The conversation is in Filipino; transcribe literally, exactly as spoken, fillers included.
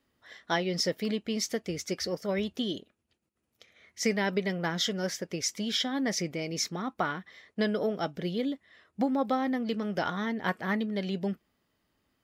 ayon sa Philippine Statistics Authority. Sinabi ng national statistician na si Dennis Mapa na noong Abril, bumaba ng limang daan at anim na libong